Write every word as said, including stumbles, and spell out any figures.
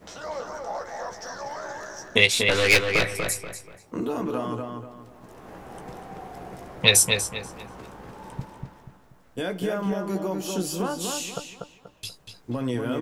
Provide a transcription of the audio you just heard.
Jeszcze nie mogę płacać. Dobra. Jest, jest, jest. Jak ja mogę go przyzwać? Bo nie wiem.